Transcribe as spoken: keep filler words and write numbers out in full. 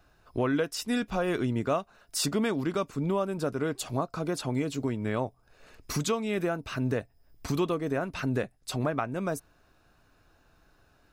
원래 친일파의 의미가 지금의 우리가 분노하는 자들을 정확하게 정의해주고 있네요. 부정의에 대한 반대, 부도덕에 대한 반대, 정말 맞는 말씀.